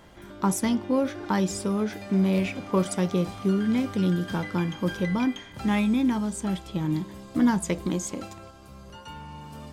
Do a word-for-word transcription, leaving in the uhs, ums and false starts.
Ասենք, որ այսօր մեր փորձագետ հյուրն է կլինիկական հոգեբան Նարինե Նավասարդյանը: Մնացեք մեզ հետ: